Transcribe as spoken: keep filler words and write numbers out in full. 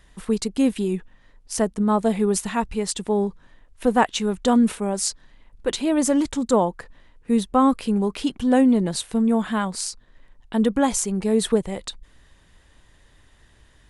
have we to give you?" said the mother, who was the happiest of all, "for that you have done for us. But here is a little dog, whose barking will keep loneliness from your house, and a blessing goes with it."